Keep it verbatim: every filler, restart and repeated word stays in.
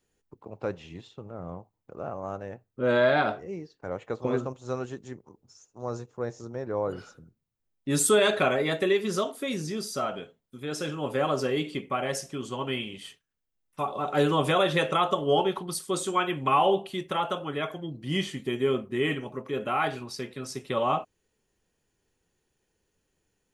Por conta disso, não. Pera lá, né? É. É isso, cara. Eu acho que as coisas estão precisando de, de umas influências melhores, assim. Isso é, cara. E a televisão fez isso, sabe? Tu vê essas novelas aí que parece que os homens. As novelas retratam o homem como se fosse um animal que trata a mulher como um bicho, entendeu? Dele, uma propriedade, não sei o que, não sei o que lá.